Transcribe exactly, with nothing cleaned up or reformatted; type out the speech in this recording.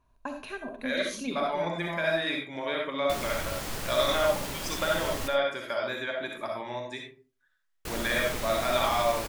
I cannot go to sleep. الأهرامات دي متهيأ لي الجمهورية كلها طلعتها، يعني أنا فرصة تانية وطلعت في إعدادي رحلة الأهرامات دي، واللي هي بتبقى القلعة